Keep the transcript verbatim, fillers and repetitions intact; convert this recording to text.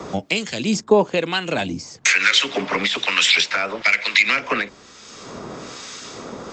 En Jalisco, Germán Rallis. Frenar su compromiso con nuestro Estado para continuar con el